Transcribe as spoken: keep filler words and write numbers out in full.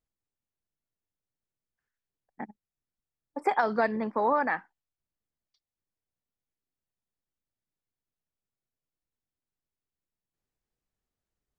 À, nó sẽ ở gần thành phố hơn à?